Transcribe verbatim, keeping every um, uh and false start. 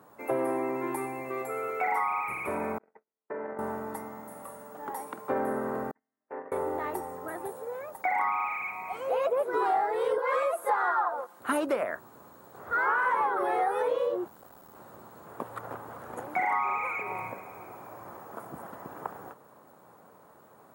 Hi there. Hi, Willie.